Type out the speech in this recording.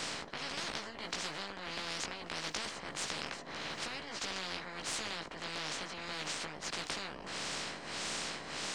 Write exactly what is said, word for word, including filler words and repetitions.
Luna doesn't vulnerable is made by the death instinct. Fright is generally heard set off by the mouse as he runs from its cocoon.